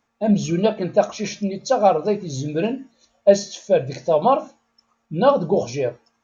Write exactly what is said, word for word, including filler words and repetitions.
amzun akken taqcict-nni d taɣerḍayt izemren ad s-teffer deg tamart neɣ deg uxjiḍ.